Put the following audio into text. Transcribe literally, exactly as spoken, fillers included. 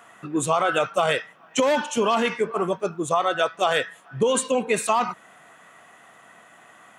गुजारा जाता है, चौक चौराहे के ऊपर वक्त गुजारा जाता है, दोस्तों के साथ